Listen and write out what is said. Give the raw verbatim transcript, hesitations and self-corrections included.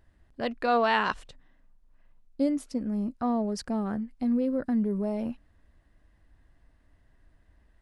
Let go aft." Instantly all was gone, and we were under way.